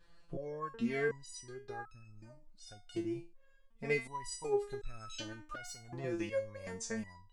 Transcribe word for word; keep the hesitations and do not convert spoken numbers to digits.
Poor dear Monsieur d'Artagnan, sighed Kitty, in a voice full of compassion, and pressing anew the young man's hand.